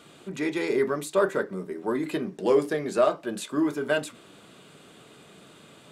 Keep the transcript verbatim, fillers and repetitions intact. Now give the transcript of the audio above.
J J Abrams' Star Trek movie, where you can blow things up and screw with events